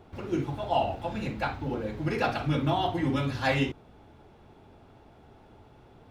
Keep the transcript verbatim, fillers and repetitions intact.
คนอื่นเขาก็ออกเขาไม่เห็นกักตัวเลยกูไม่ได้กลับจากเมืองนอกกูอยู่เมืองไทย